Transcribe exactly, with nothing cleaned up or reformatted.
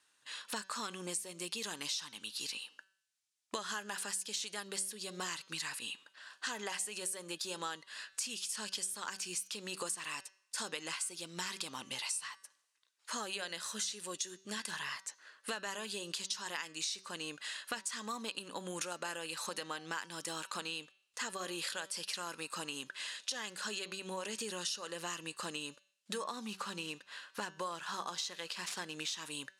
و کانون زندگی را نشانه می‌گیریم. با هر نفس کشیدن به سوی مرگ می‌رویم. هر لحظه زندگیمان تیک تاک ساعتی است که می‌گذرد تا به لحظه مرگمان برسد. پایان خوشی وجود ندارد و برای اینکه چاره اندیشی کنیم و تمام این امور را برای خودمان معنادار کنیم، تواریخ را تکرار می کنیم، جنگ های بی موردی را شعله ور می کنیم، دعا می کنیم و بارها عاشق کسانی می شویم